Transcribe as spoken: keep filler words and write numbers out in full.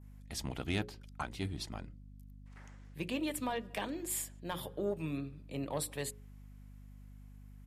Es moderiert Antje Hüßmann. Wir gehen jetzt mal ganz nach oben in Ost-West.